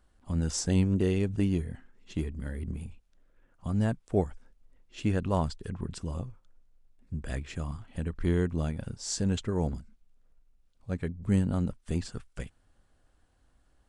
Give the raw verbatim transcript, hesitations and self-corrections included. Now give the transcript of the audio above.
On the same day of the year she had married me. On that fourth she had lost Edward's love, and Bagshaw had appeared like a sinister omen, like a grin on the face of fate.